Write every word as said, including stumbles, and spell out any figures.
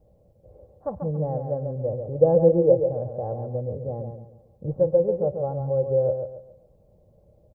Hát még nem, nem mindenki, de azért igyekszem ezt elmondani, igen. Viszont az is ott van, hogy